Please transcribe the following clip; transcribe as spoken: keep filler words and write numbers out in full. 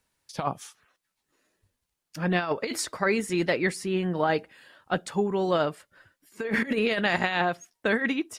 It's tough. I know. It's crazy that you're seeing like a total of thirty and a half, thirty-two